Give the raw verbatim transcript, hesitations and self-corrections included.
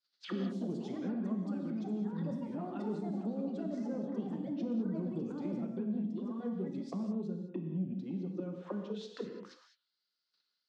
Switzerland, on my return from India, I was informed that several of the German nobility had been deprived of the honors and immunities of their French estates.